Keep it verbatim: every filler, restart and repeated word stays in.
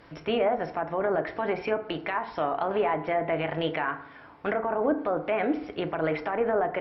Aquests dies es pot veure l'exposició Picasso, el viatge de Guernica, un recorregut pel temps i per la història de la